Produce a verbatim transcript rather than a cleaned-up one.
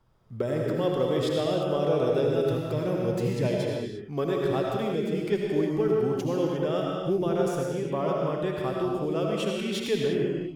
બેંકમાં પ્રવેશતાં જ મારા હૃદયના ધબકારા વધી જાય છે. મને ખાતરી નથી કે કોઈ પણ ગૂંચવણો વિના હું મારા સગીર બાળક માટે ખાતું ખોલાવી શકીશ કે નહીં.